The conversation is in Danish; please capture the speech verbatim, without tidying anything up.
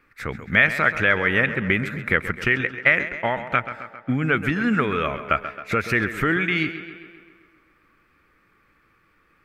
Så masser af clairvoyante mennesker kan fortælle alt om dig, uden at vide noget om dig. Så selvfølgelig